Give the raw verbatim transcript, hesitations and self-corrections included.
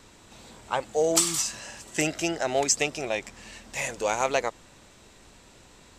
I'm always thinking, I'm always thinking like, damn, do I have like a